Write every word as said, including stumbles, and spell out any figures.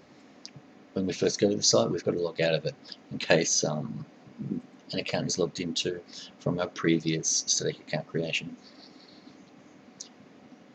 when we first go to the site, we've got to log out of it in case um, an account is logged into from our previous Static account creation.